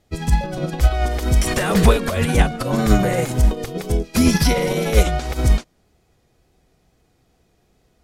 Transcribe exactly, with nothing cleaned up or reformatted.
Tambue kwa lia kombe D J